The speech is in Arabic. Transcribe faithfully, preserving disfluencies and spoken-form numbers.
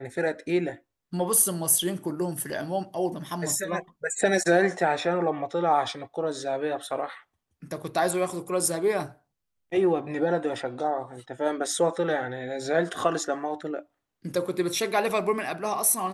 فرقه تقيله. ما بص، المصريين كلهم في العموم اول ما محمد بس صلاح. انا بس انا زعلت عشانه لما طلع عشان الكره الذهبيه بصراحه. انت كنت عايزه ياخد الكره الذهبيه؟ ايوه ابن بلده اشجعه، انت فاهم، بس هو طلع يعني زعلت خالص لما هو طلع. انت كنت بتشجع ليفربول من قبلها اصلا؟